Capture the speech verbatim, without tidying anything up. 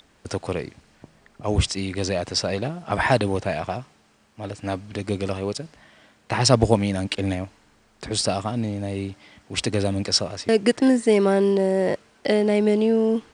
ተኮረይ አውሽጢ ገዛያ ተሳኢላ አብ ሓደ ቦታ ያኻ ማለት ናብ ደገ ገለ ኸይወፀት ተሓሳብ ኾሚና አንቀልናዮ ትሕስታ አኻ ናይ ውሽጢ ገዛ መንቀሳቀሲ ግጥም ዜማን ናይ መንዩ